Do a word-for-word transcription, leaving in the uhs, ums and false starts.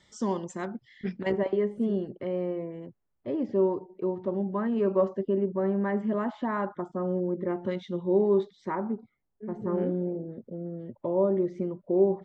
sono, sabe? Mas aí, assim, é, é isso, eu, eu tomo banho e eu gosto daquele banho mais relaxado, passar um hidratante no rosto, sabe? Passar Uhum. um, um óleo, assim, no corpo.